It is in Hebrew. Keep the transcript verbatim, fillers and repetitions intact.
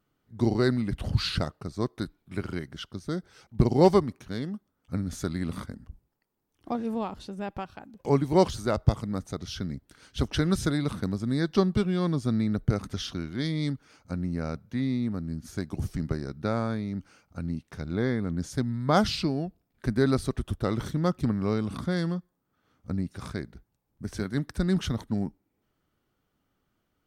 גורם לתחושה כזאת, לרגש כזה. ברוב המקרים אני מנסה להילחם. או לברוח, שזה הפחד. או לברוח, שזה הפחד מהצד השני. עכשיו, כשאני מנסה להילחם, אז אני אהיה ג'ון בריון, אז אני אנפח את השרירים, אני יעדים, אני אנסה גרופים בידיים, אני אקלל, אני אעשה משהו כדי לעשות את אותה לחימה, כי אם אני לא אלחם, אני אכחד. בצעדים קטנים, כשאנחנו